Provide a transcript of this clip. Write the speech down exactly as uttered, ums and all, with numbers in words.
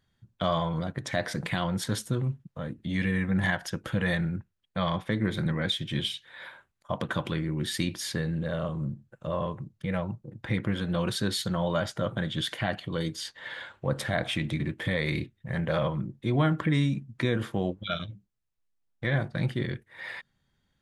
um like a tax accounting system. Like you didn't even have to put in uh figures in the rest. You just pop a couple of your receipts and um uh you know papers and notices and all that stuff, and it just calculates what tax you're due to pay. And um it went pretty good for a while. Yeah, thank you.